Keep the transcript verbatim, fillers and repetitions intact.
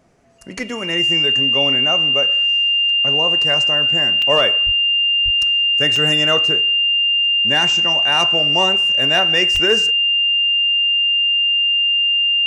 You could do anything that can go in an oven, but I love a cast iron pan. All right. Thanks for hanging out to National Apple Month, and that makes this